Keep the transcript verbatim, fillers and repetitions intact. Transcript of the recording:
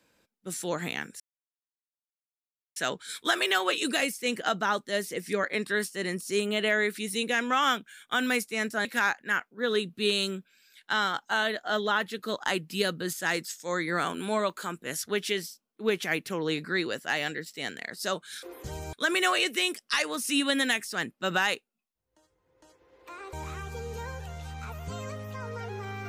beforehand. So let me know what you guys think about this if you're interested in seeing it, or if you think I'm wrong on my stance on not really being uh, a, a logical idea besides for your own moral compass, which is which I totally agree with. I understand there. So let me know what you think. I will see you in the next one. Bye-bye.